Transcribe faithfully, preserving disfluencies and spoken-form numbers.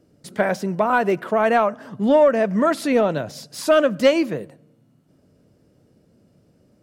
passing by, they cried out, "Lord, have mercy on us, Son of David."